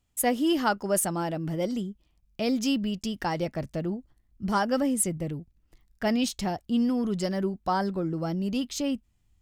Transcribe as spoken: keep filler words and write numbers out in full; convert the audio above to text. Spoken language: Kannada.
ಸಹಿ ಹಾಕುವ ಸಮಾರಂಭದಲ್ಲಿ ಎಲ್.ಜಿ.ಬಿ.ಟಿ. ಕಾರ್ಯಕರ್ತರು ಭಾಗವಹಿಸಿದ್ದರು, ಕನಿಷ್ಠ ಇನ್ನೂರು ಜನರು ಪಾಲ್ಗೊಳ್ಳುವ ನಿರೀಕ್ಷೆಯಿತ್ತು.